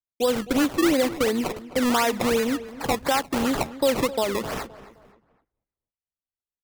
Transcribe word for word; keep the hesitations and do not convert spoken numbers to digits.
was briefly referenced in Marjane Satrapi's Persepolis.